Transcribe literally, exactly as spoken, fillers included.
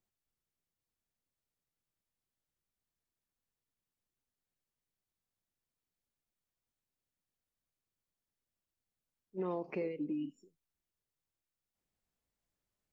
No, qué delicia.